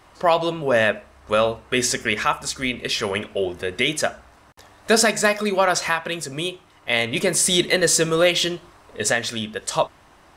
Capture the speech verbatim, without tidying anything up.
problem where, well, basically half the screen is showing older data. That's exactly what was happening to me, and you can see it in the simulation. Essentially, the top